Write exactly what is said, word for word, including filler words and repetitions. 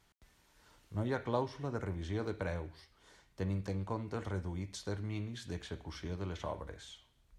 No hi ha clàusula de revisió de preus, tenint en compte els reduïts terminis d'execució de les obres.